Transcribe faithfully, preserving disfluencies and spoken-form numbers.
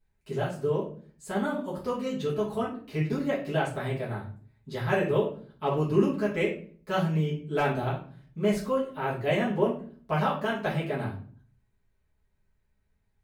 Class ᱫᱚ ᱥᱟᱱᱟᱢ ᱚᱠᱛᱚ ᱜᱮ ᱡᱚᱛᱚ ᱠᱷᱚᱱ ᱠᱷᱤᱞᱰᱩ ᱨᱮᱭᱟᱜ ᱠᱞᱟᱥ ᱛᱟᱦᱮᱸ ᱠᱟᱱᱟ, ᱡᱟᱦᱟᱸ ᱨᱮᱫᱚ ᱟᱵᱚ ᱫᱩᱲᱩᱵ ᱠᱟᱛᱮ ᱠᱟᱹᱦᱱᱤ, ᱞᱟᱸᱫᱟ, ᱢᱮᱥᱠᱚᱡ ᱟᱨ ᱜᱟᱭᱟᱱ ᱵᱚᱱ ᱯᱟᱲᱦᱟᱜ ᱠᱟᱱ ᱛᱟᱦᱮᱸ ᱠᱟᱱᱟ ᱾